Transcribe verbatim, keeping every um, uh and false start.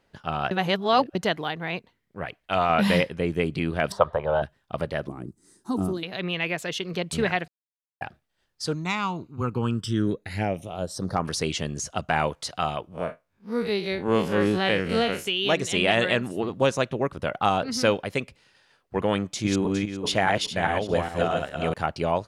Uh, if I hit low, a deadline, right? Right. Uh, they, they they do have something of a of a deadline. Hopefully. Uh, I mean, I guess I shouldn't get too yeah. ahead of. Yeah. So now we're going to have uh, some conversations about uh, legacy, legacy, and, and, and what it's like to work with her. Uh, mm-hmm. So I think we're going to, to chat now with uh, Neil Katyal.